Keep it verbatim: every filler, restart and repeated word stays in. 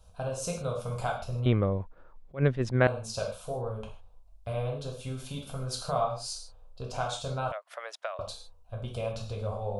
At a signal from Captain Nemo, one of his men stepped forward, and, a few feet from his cross, detached a mattock from his belt and began to dig a hole.